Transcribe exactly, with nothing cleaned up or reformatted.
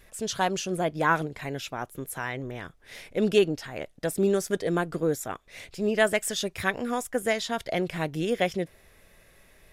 schreiben schon seit Jahren keine schwarzen Zahlen mehr. Im Gegenteil, das Minus wird immer größer. Die Niedersächsische Krankenhausgesellschaft N K G rechnet